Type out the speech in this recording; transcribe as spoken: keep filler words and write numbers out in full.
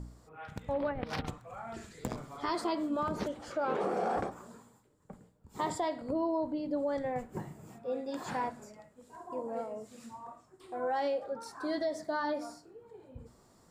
Oh wait. Hashtag monster truck. Hashtag who will be the winner in the chat below. Alright, let's do this, guys.